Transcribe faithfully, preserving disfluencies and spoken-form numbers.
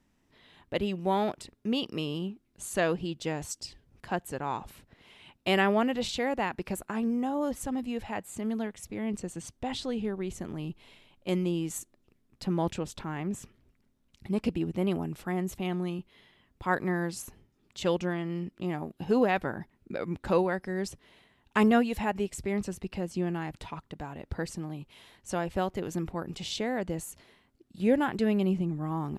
but he won't meet me, so he just cuts it off. And I wanted to share that because I know some of you have had similar experiences, especially here recently in these tumultuous times. And it could be with anyone, friends, family, partners, children, you know, whoever, coworkers. I know you've had the experiences because you and I have talked about it personally. So I felt it was important to share this. You're not doing anything wrong.